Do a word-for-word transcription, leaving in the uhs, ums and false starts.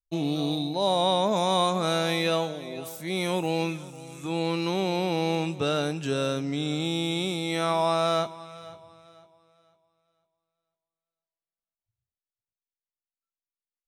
الله يغفر الذنوب جميعا